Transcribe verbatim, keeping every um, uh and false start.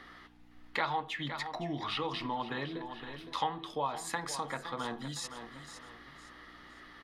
quarante-huit cours Georges Mandel, trente-trois cinq cent quatre-vingt-dix